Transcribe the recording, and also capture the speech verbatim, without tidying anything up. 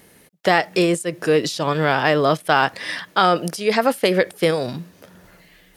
That is a good genre. I love that. Um, do you have a favorite film?